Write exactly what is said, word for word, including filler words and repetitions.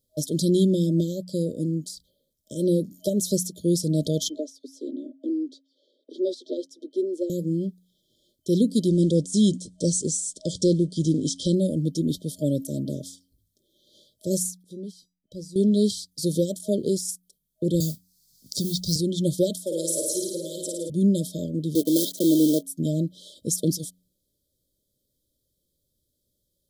als Unternehmer, Marke und eine ganz feste Größe in der deutschen Gastroszene. Und ich möchte gleich zu Beginn sagen, der Luki, den man dort sieht, das ist auch der Luki, den ich kenne und mit dem ich befreundet sein darf. Was für mich persönlich so wertvoll ist oder für mich persönlich noch wertvoller ist als jede gemeinsame Bühnenerfahrung, die wir gemacht haben in den letzten Jahren, ist unsere